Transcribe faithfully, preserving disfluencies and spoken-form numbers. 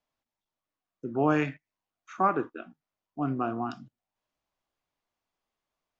The boy prodded them one by one.